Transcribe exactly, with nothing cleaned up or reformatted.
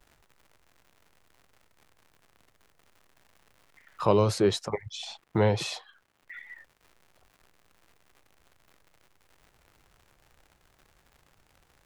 خلاص قشطة، ماشي ماشي.